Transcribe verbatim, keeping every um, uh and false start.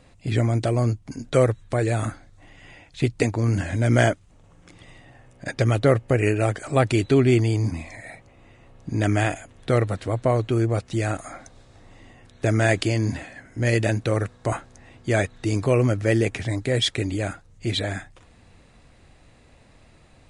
isomman talon torppa ja sitten kun nämä, tämä torpparilaki tuli, niin nämä torpat vapautuivat ja tämäkin meidän torppa jaettiin kolmen veljeksen kesken ja isä